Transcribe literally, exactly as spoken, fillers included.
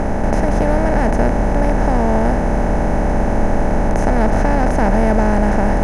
ฉันคิดว่ามันอาจจะไม่พอสำหรับค่ารักษาพยาบาลนะคะ